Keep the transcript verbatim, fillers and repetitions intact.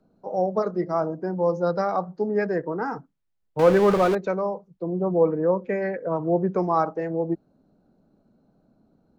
Over दिखा देते हैं बहुत ज्यादा। अब तुम ये देखो ना, हॉलीवुड वाले, चलो तुम जो बोल रही हो कि अ, वो भी तो मारते हैं, वो भी